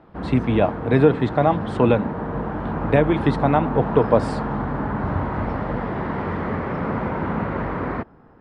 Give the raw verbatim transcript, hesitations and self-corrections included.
सीपिया, razor fish का नाम Solan, devil fish का नाम ऑक्टोपस।